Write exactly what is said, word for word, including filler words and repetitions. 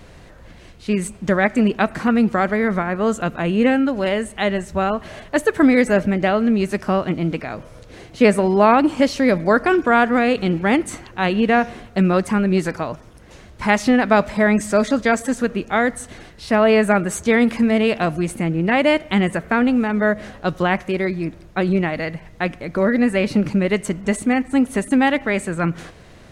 She's directing the upcoming Broadway revivals of Aida and the Wiz, and as well as the premieres of Mandela the Musical and Indigo. She has a long history of work on Broadway in Rent, Aida, and Motown the Musical. Passionate about pairing social justice with the arts, Shelley is on the steering committee of We Stand United and is a founding member of Black Theater U- uh, United, an organization committed to dismantling systematic racism